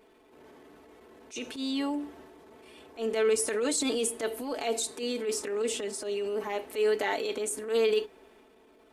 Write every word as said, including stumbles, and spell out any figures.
G P U, and the resolution is the full H D resolution, so you will have feel that it is really